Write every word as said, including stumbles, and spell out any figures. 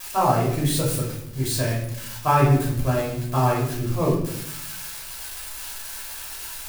I who suffer, who say, I who complain, I who hope.